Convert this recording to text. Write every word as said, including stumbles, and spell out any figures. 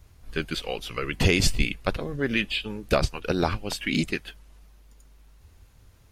It is also very tasty, but our religion does not allow us to eat it.